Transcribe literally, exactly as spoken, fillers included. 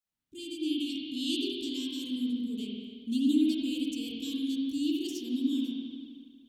പ്രീതി നേടിയ ഏതൊരു കലാകാരനോടും കൂടെ നിങ്ങളുടെ പേര് ചേർക്കാനുള്ള തീവ്ര ശ്രമമാണ്